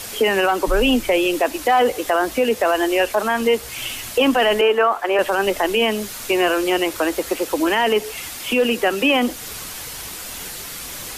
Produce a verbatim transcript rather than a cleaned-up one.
en el Banco Provincia y en Capital, estaban Scioli, estaban Aníbal Fernández. En paralelo, Aníbal Fernández también tiene reuniones con estos jefes comunales, Scioli también.